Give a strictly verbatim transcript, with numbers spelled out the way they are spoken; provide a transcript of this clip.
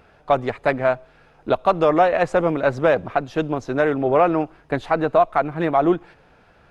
قد يحتاجها لا قدر الله اي سبب من الاسباب. ما حدش يضمن سيناريو المباراه، لانه ما كانش حد يتوقع ان علي معلول